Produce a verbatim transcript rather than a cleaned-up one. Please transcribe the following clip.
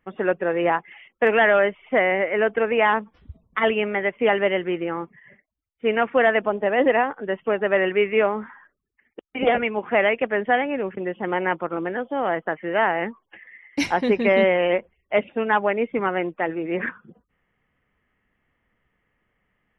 el otro día. Pero claro, es eh, el otro día alguien me decía al ver el vídeo, si no fuera de Pontevedra, después de ver el vídeo, diría a mi mujer, hay que pensar en ir un fin de semana por lo menos a esta ciudad, ¿eh? Así que es una buenísima venta el vídeo.